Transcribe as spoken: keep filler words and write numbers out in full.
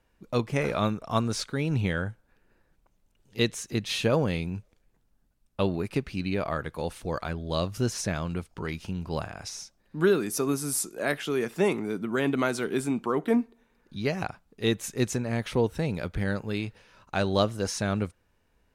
Okay, on on the screen here, it's it's showing a Wikipedia article for I Love the Sound of Breaking Glass. Really? So this is actually a thing? The, the randomizer isn't broken? Yeah, it's it's an actual thing. Apparently, I Love the Sound of